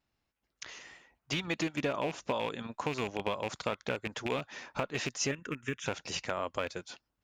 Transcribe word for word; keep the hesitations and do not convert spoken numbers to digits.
Die mit dem Wiederaufbau im Kosovo beauftragte Agentur hat effizient und wirtschaftlich gearbeitet.